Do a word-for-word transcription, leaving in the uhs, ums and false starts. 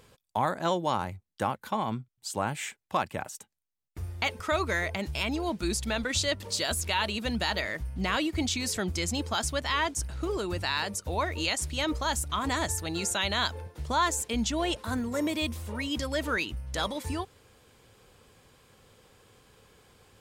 R-L-Y.com slash podcast. At Kroger, an annual Boost membership just got even better. Now you can choose from Disney Plus with ads, Hulu with ads, or E S P N Plus on us when you sign up. Plus, enjoy unlimited free delivery, double fuel.